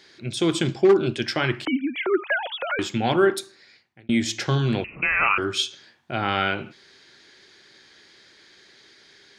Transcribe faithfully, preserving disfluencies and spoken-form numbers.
And so it's important to try to keep it moderate and use terminal errors. Uh,